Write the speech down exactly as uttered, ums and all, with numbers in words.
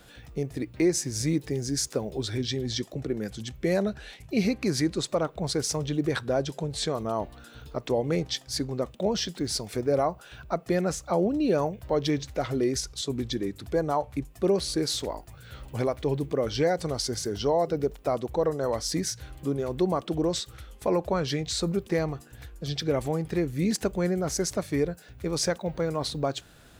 Entre esses itens estão os regimes de cumprimento de pena e requisitos para a concessão de liberdade condicional. Atualmente, segundo a Constituição Federal, apenas a União pode editar leis sobre direito penal e processual. O relator do projeto na C C J, deputado Coronel Assis, do União do Mato Grosso, falou com a gente sobre o tema. A gente gravou uma entrevista com ele na sexta-feira e você acompanha o nosso bate-papo.